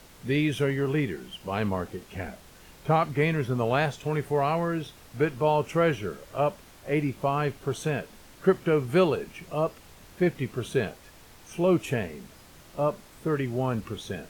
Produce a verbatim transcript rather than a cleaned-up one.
These are your leaders by market cap. Top gainers in the last twenty-four hours, BitBall Treasure up eighty-five percent, Crypto Village up fifty percent, Flowchain up thirty-one percent,